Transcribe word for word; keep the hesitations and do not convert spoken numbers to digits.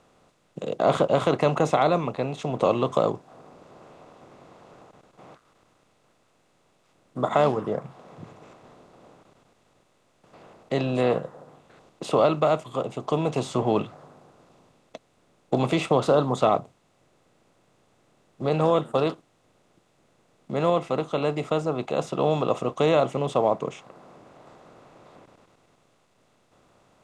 اخر اخر كام كاس عالم ما كانتش متألقة قوي. بحاول يعني. السؤال بقى في غ- في قمة السهولة، ومفيش وسائل مساعدة. من هو الفريق من هو الفريق الذي فاز بكأس الأمم الأفريقية ألفين وسبعتاشر؟